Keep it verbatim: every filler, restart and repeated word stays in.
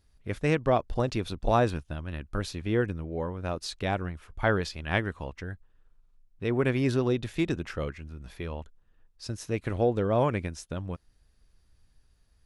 If they had brought plenty of supplies with them and had persevered in the war without scattering for piracy and agriculture, they would have easily defeated the Trojans in the field, since they could hold their own against them with